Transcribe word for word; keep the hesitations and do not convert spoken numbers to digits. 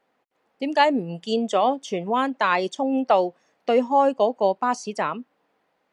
點解唔見左荃灣大涌道對開嗰個巴士站